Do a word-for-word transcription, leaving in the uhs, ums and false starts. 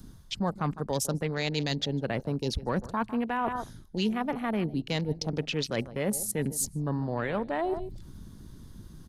more comfortable, something Randy mentioned that I think is worth talking about. We haven't had a weekend with temperatures like this since Memorial Day.